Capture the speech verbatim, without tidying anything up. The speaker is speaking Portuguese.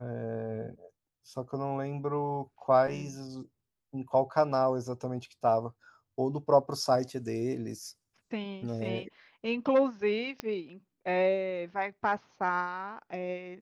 É, só que eu não lembro quais, em qual canal exatamente que estava. Ou do próprio site deles. Sim, né? sim. Inclusive, é, vai passar é,